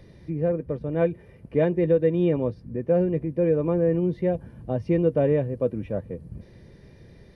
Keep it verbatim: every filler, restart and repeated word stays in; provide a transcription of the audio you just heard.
De personal que antes lo teníamos detrás de un escritorio tomando denuncia haciendo tareas de patrullaje.